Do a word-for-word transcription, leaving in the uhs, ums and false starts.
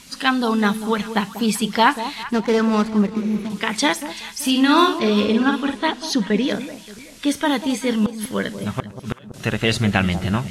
buscando una fuerza física, no queremos convertirnos en cachas, sino eh, en una fuerza superior. ¿Qué es para ti ser más fuerte? Te refieres mentalmente, ¿no?